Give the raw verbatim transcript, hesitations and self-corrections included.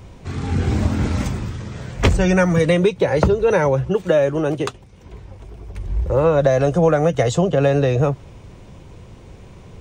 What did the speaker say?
xê năm thì anh em biết chạy sướng cái nào rồi, nút đề luôn anh chị. Đó, đề lên cái vô lăng nó chạy xuống chạy lên liền không.